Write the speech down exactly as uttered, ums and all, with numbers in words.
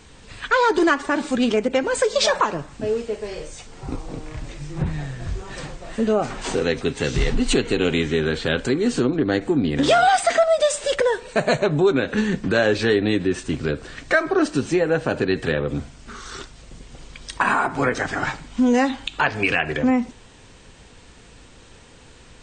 Ai adunat farfurile de pe masă, ieși da. afară. Păi uite că ies. Da. Sărăcuța de ea, de ce o terorizezi așa? Ar trebui să umbli mai cu mine. Ia lasă că nu-i de sticlă. Bună, da, așa e, nu-i de sticlă. Cam prostuția, dar fată de treabă. A, bună cafeaua. Da. Admirabilă. Da.